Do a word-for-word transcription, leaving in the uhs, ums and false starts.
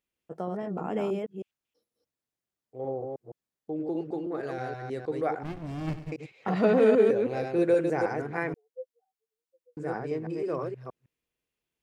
Tôi nói bỏ đi á thì Ồ, cũng cũng cũng, gọi là, nhiều công đoạn Ừ. tưởng là cứ đơn giản hai giản thì em nghĩ rồi.